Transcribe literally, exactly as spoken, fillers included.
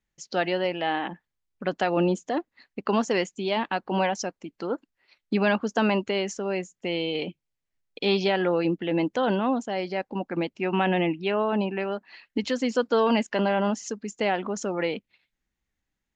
vestuario de la protagonista, de cómo se vestía a cómo era su actitud. Y bueno, justamente eso, este, ella lo implementó, ¿no? O sea, ella como que metió mano en el guión y luego, de hecho, se hizo todo un escándalo, no sé si supiste algo sobre